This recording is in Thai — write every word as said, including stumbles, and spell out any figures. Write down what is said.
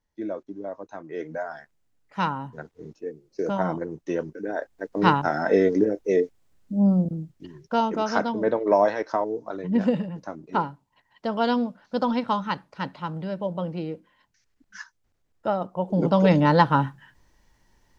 ที่เราคิดว่าเขาทำเองได้ค่ะอย่างเช่นเสื้อผ้ามันเตรียมก็ได้แล้วก็หาเองเลือกเองอืมก็ก็ต้องไม่ต้องร้อยให้เขาอะไรเงี้ยทำเองค่ะแต่ก็ต้องก็ต้องให้เขาหัดหัดทำด้วยเพราะบางทีก็ก็คงต้องอย่างนั้นแหละค่ะ